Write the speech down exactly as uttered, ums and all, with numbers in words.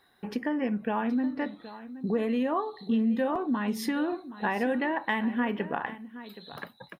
Political employment at Gwalior, Indore, Mysore, Baroda and Hyderabad.